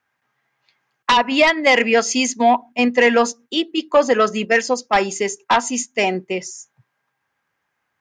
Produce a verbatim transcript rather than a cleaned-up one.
Había nerviosismo entre los hípicos de los diversos países asistentes.